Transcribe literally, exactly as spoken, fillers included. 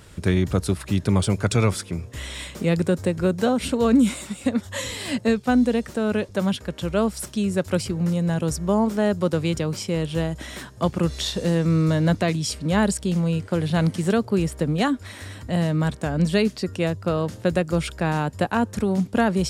tej placówki Tomaszem Kaczorowskim. Jak do tego doszło, nie wiem. Pan dyrektor Tomasz Kaczorowski zaprosił mnie na rozmowę, bo dowiedział się, że oprócz um, Natalii Świniarskiej, mojej koleżanki z roku, jestem ja, Marta Andrzejczyk, jako pedagogzka teatru. Prawie